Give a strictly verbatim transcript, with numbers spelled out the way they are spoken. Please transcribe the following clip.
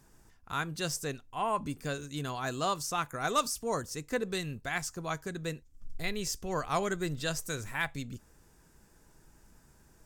I'm just in awe because, you know, I love soccer. I love sports. It could have been basketball. It could have been any sport. I would have been just as happy because